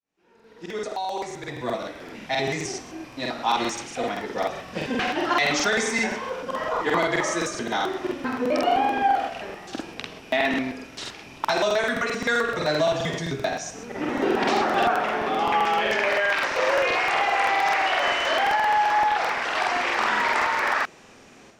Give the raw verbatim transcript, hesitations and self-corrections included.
He was always the big brother, and he's, you know, obviously still my big brother. And Tracy, you're my big sister now. And I love everybody here, but I love you two the best.